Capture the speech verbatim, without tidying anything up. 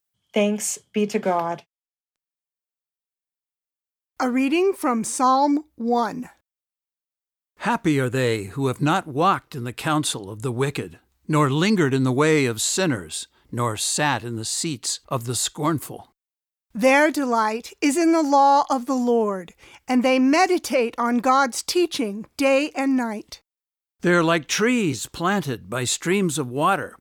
Thanks be to God. A reading from Psalm one. Happy are they who have not walked in the counsel of the wicked, nor lingered in the way of sinners, nor sat in the seats of the scornful. Their delight is in the law of the Lord, and they meditate on God's teaching day and night. They are like trees planted by streams of water,